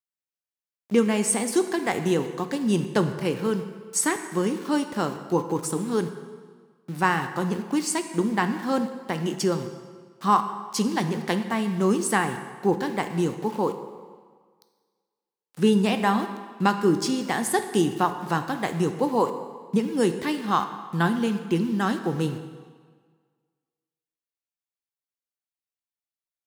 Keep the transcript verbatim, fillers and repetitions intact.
Điều này sẽ giúp các đại biểu có cái nhìn tổng thể hơn, sát với hơi thở của cuộc sống hơn và có những quyết sách đúng đắn hơn tại nghị trường. Họ chính là những cánh tay nối dài của các đại biểu Quốc hội. Vì nhẽ đó mà cử tri đã rất kỳ vọng vào các đại biểu Quốc hội, những người thay họ nói lên tiếng nói của mình.